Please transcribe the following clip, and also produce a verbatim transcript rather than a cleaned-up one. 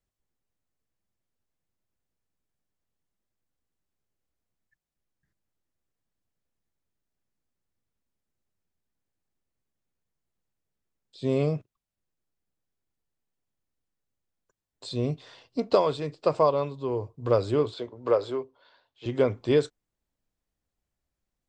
Sim, sim. Então, a gente está falando do Brasil, assim, o Brasil gigantesco.